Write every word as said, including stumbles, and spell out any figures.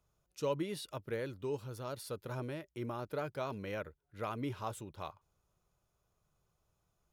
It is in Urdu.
چوبیس اپریل دو ہزار سترہ میں ایماترا کا میئر رامی ہاسو تھا۔